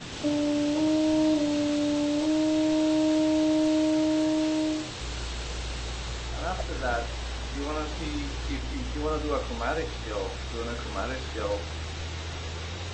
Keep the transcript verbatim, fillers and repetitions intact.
And after that, you want to see if, if you want to do a chromatic scale, doing a chromatic scale.